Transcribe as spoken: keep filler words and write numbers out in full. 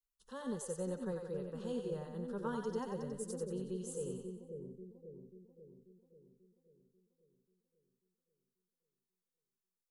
fairness of inappropriate behavior and provided evidence to the B B C.